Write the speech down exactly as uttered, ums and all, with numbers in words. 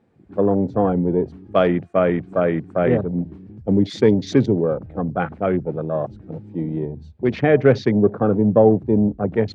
a long time with its fade, fade, fade, fade, yeah. and, and we've seen scissor work come back over the last kind of few years, which hairdressing were kind of involved in, I guess,